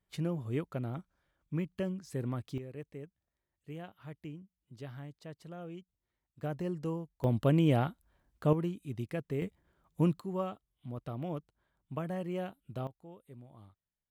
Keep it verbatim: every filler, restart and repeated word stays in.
ᱩᱛᱷᱱᱟᱹᱣ ᱦᱳᱭᱳᱜ ᱠᱟᱱᱟ ᱢᱤᱫᱴᱟᱝ ᱥᱮᱨᱢᱟᱠᱤᱭᱟᱹ ᱨᱮᱛᱮᱫ ᱨᱮᱭᱟᱜ ᱦᱟᱹᱴᱤᱧ ᱡᱟᱦᱟᱸᱭ ᱪᱟᱪᱞᱟᱣᱤᱡ ᱜᱟᱫᱮᱞ ᱫᱚ ᱠᱳᱢᱯᱟᱱᱤᱭᱟᱜ ᱠᱟᱹᱣᱰᱤ ᱤᱫᱤ ᱠᱟᱛᱮ ᱩᱱᱠᱩᱣᱟᱜ ᱢᱚᱛᱟᱢᱚᱛ ᱵᱟᱰᱟᱭ ᱨᱮᱭᱟᱜ ᱫᱟᱣ ᱠᱚ ᱮᱢᱚᱜᱼᱟ ᱾